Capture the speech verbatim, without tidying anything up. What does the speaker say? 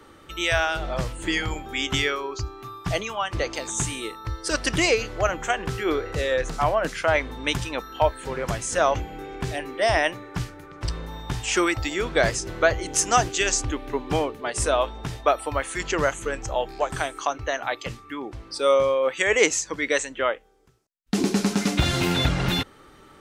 media, uh, film, videos, anyone that can see it. So today what I'm trying to do is I want to try making a portfolio myself and then show it to you guys. But it's not just to promote myself, but for my future reference of what kind of content I can do. So here it is. Hope you guys enjoy.